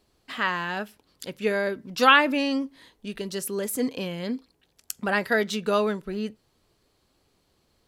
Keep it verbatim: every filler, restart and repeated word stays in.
have, if you're driving, you can just listen in, but I encourage you to go and read